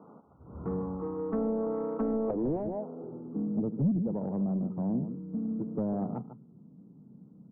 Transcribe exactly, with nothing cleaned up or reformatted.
Kanya, das Lied ist aber auch an meinem Account. Das war